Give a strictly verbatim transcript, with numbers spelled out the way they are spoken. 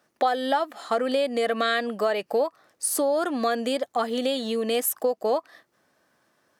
पल्लवहरूले निर्माण गरेको सोर मन्दिर अहिले युनेस्कोको